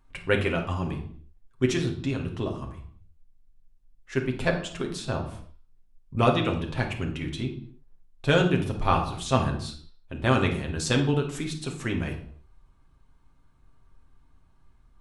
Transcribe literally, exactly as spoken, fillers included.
regular army, which is a dear little army, should be kept to itself, blooded on detachment duty, turned into the paths of science, and now and again assembled at feasts of Free May.